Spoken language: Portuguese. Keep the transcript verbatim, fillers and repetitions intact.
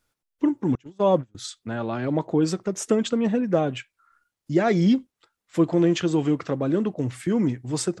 por, por motivos óbvios, né? Lá é uma coisa que está distante da minha realidade. E aí foi quando a gente resolveu que trabalhando com filme, você